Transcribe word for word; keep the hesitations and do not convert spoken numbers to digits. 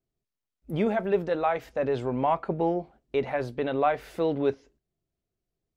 You have lived a life that is remarkable. It has been a life filled with